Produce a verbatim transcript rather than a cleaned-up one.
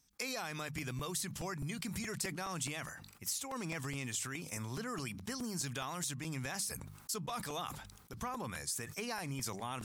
A I might be the most important new computer technology ever. It's storming every industry, and literally billions of dollars are being invested. So buckle up. The problem is that A I needs a lot of